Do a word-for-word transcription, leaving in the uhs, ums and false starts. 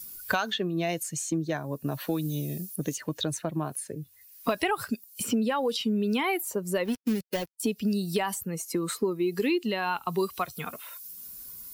Как же меняется семья вот на фоне вот этих вот трансформаций? Во-первых, семья очень меняется в зависимости от степени ясности условий игры для обоих партнеров.